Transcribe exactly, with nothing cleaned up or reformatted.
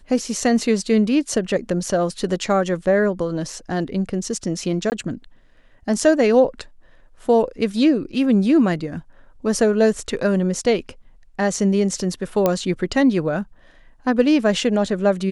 Hasty censors do indeed subject themselves to the charge of variableness and inconsistency in judgment, and so they ought. For if you, even you, my dear, were so loath to own a mistake, as in the instance before us you pretend you were, I believe I should not have loved you